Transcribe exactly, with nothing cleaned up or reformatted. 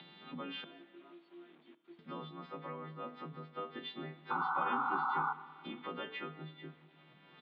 Большая финансовая гибкость должна сопровождаться достаточной транспарентностью и подотчетностью.